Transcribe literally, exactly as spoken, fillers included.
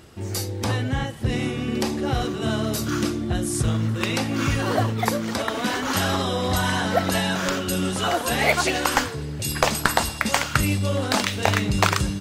When I think of love as something new, so I know I'll never lose affection for people and things.